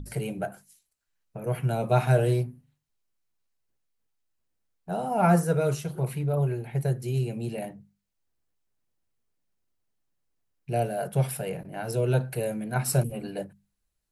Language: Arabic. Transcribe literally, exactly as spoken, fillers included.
كريم بقى. فروحنا بحري. اه عزة بقى والشيخ وفيه بقى والحتت دي جميلة يعني. لا لا تحفة يعني، عايز اقول لك من احسن